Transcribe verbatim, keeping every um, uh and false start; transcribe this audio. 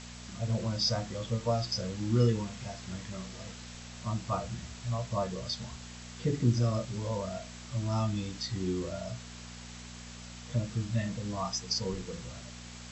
I don't want to sack the Elspeth Blast because I really want to cast my turn light on five mana, and I'll probably draw a Swamp. Kithkin Zealot will uh, allow me to uh, kind of prevent the loss of Soul Reaper.